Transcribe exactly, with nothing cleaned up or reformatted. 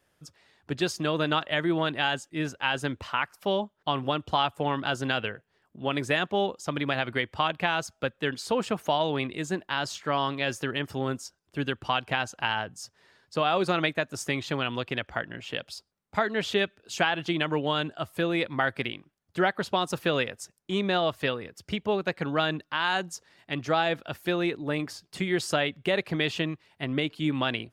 But just know that not everyone as is as impactful on one platform as another. One example, somebody might have a great podcast, but their social following isn't as strong as their influence through their podcast ads. So I always want to make that distinction when I'm looking at partnerships. Partnership strategy number one, affiliate marketing. Direct response affiliates, email affiliates, people that can run ads and drive affiliate links to your site, get a commission, and make you money.